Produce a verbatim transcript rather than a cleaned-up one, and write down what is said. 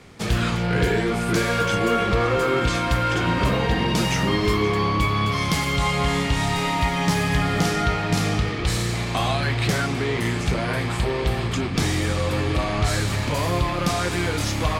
If it would hurt to know the truth, I can be thankful to be alive, but I despise